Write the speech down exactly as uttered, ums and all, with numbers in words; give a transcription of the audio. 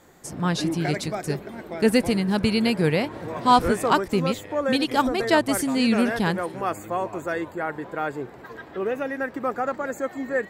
manşetiyle çıktı. Gazetenin haberine göre Hafız Akdemir, Melik Ahmet Caddesi'nde yürürken